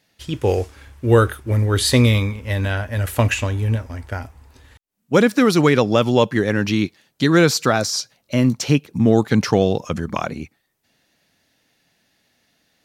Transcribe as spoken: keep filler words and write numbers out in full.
people work when we're singing in a, in a functional unit like that. What if there was a way to level up your energy, get rid of stress, and take more control of your body?